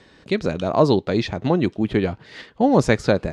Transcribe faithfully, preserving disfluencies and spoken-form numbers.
Képzeld el, azóta is, hát mondjuk úgy, hogy a homoszexualitás